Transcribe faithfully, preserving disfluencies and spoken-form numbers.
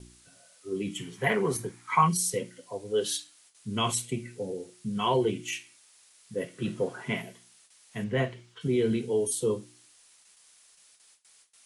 uh, religions. That was the concept of this Gnostic or knowledge that people had. And that clearly also